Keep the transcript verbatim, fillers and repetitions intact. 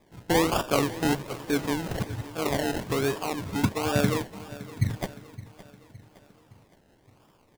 Please go to the civil and put it on the